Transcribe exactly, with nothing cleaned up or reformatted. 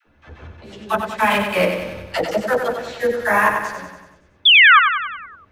You just want to try and get a different look to your cracks.